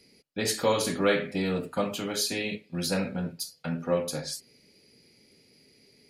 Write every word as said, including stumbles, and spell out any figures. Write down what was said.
This caused a great deal of controversy, resentment and protest.